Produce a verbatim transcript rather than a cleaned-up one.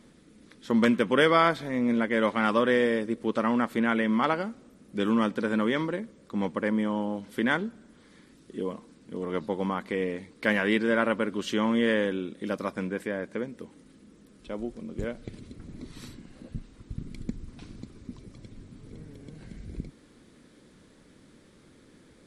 Son veinte pruebas en las que los ganadores disputarán una final en Málaga del uno al tres de noviembre como premio final. Y bueno, yo creo que poco más que, que añadir de la repercusión y, el, y la trascendencia de este evento. Chabu, cuando quieras.